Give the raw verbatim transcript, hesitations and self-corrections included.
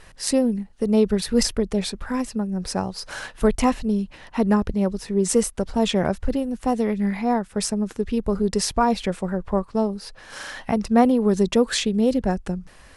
Soon the neighbors whispered their surprise among themselves, for Tephany had not been able to resist the pleasure of putting the feather in her hair for some of the people who despised her for her poor clothes, and many were the jokes she made about them.